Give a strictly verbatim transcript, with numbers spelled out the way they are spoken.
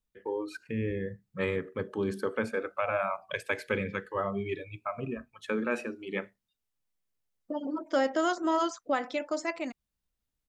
que me, me pudiste ofrecer para esta experiencia que voy a vivir en mi familia. Muchas gracias, Miriam. Con gusto. De todos modos, cualquier cosa que